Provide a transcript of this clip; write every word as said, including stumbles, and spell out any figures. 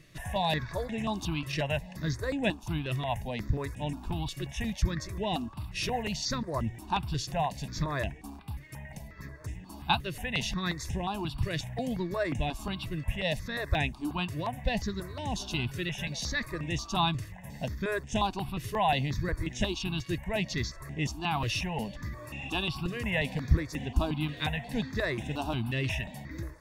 five holding on to each other as they went through the halfway point on course for two twenty-one. Surely someone had to start to tire. At the finish, Heinz Fry was pressed all the way by Frenchman Pierre Fairbank, who went one better than last year, finishing second this time. A third title for Fry, whose reputation as the greatest is now assured. Denis Le Meunier completed the podium, and a good day for the home nation.